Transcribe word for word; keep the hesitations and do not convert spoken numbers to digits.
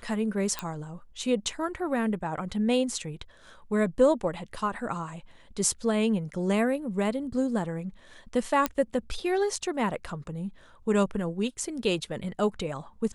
cutting Grace Harlow, she had turned her roundabout onto Main Street, where a billboard had caught her eye, displaying in glaring red and blue lettering the fact that the Peerless Dramatic Company would open a week's engagement in Oakdale with